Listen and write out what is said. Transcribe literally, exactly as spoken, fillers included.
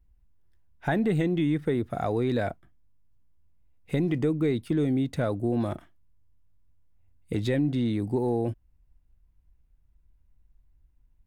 Hande hendu yifa yifa a woyla, hendu doggay kilomita goma e jamdi go'o.